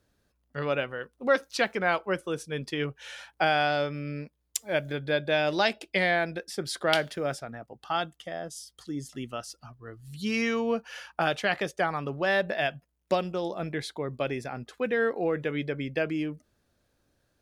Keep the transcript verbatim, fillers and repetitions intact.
or whatever. Worth checking out, worth listening to. Um, uh, da, da, da, like and subscribe to us on Apple Podcasts. Please leave us a review. Uh, track us down on the web at bundle underscore buddies on Twitter or www